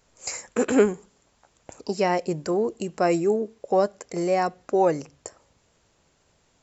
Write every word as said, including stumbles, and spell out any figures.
я иду и пою кот леопольд